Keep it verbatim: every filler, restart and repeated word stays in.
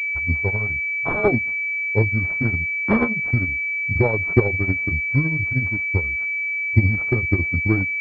design out of your sin into God's salvation through Jesus Christ, who he sent as the great